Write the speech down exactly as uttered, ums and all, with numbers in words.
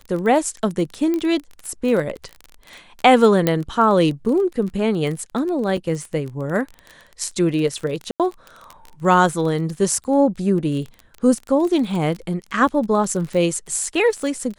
the rest of the kindred spirit. Evelyn and Polly, boon companions unalike as they were, studious Rachel, Rosalind, the school beauty, whose golden head and apple blossom face scarcely suggested